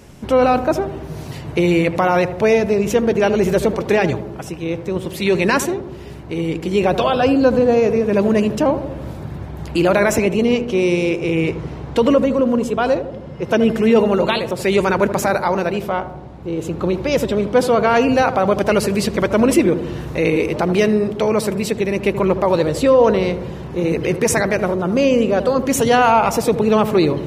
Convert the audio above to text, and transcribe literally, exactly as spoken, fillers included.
dentro de la barcaza, eh, para después de diciembre tirar la licitación por tres años. Así que este es un subsidio que nace, eh, que llega a todas las islas de, de, de Laguna Quinchao, y la otra gracia que tiene que eh, todos los vehículos municipales están incluidos como locales, entonces ellos van a poder pasar a una tarifa de cinco mil pesos, ocho mil pesos a cada isla para poder prestar los servicios que presta el municipio. Eh, también todos los servicios que tienen que ver con los pagos de pensiones, eh, empieza a cambiar las rondas médicas, todo empieza ya a hacerse un poquito más fluido.